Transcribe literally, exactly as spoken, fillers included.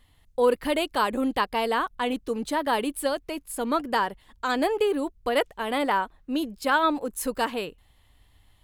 ओरखडे काढून टाकायला आणि तुमच्या गाडीचं ते चमकदार, आनंदी रूप परत आणायला मी जाम उत्सुक आहे!